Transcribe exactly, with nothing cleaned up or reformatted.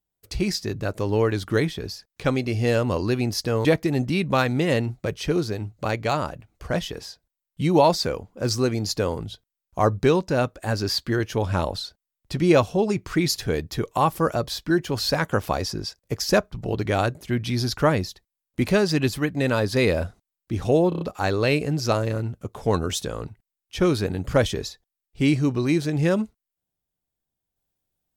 tasted that the Lord is gracious, coming to him a living stone, rejected indeed by men, but chosen by God, precious. You also, as living stones, are built up as a spiritual house, to be a holy priesthood, to offer up spiritual sacrifices acceptable to God through Jesus Christ. Because it is written in Isaiah, Behold, I lay in Zion a cornerstone, chosen and precious. He who believes in him